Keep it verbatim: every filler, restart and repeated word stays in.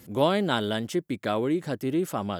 गोंय नाल्लांचे पिकावळी खातीरय फामाद.